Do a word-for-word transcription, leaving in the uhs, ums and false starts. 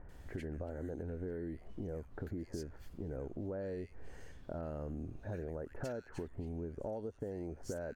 to the environment in a very, you know, cohesive, you know, way, um, having a light touch, working with all the things that